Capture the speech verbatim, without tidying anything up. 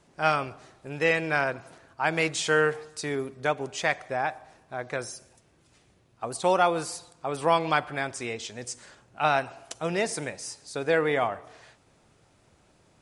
Um, and then uh, I made sure to double check that because uh, I was told I was I was wrong in my pronunciation. It's uh, Onesimus. So there we are.